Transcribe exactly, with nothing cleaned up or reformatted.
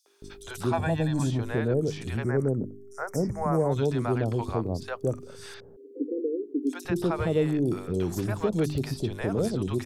de travail émotionnel, je dirais même un petit mois avant de démarrer le programme. Peut-être travailler, euh, de vous faire votre petit questionnaire, les autoquestionnaires,